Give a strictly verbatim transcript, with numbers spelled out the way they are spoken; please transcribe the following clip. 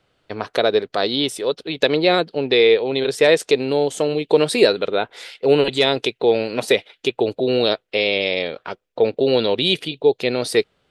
más caras del país y otro, y también llegan un- de universidades que no son muy conocidas, ¿verdad? Unos llegan que con, no sé, que con un, eh, a- con un honorífico, que no sé